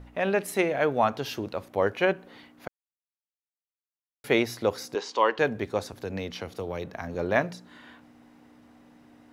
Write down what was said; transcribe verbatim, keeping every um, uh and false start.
And let's say I want to shoot a portrait. If my face looks distorted because of the nature of the wide-angle lens,